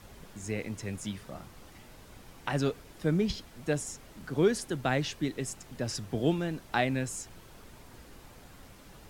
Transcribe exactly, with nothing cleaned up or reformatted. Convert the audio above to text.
Sehr intensiv war. Also, für mich das größte Beispiel ist das Brummen eines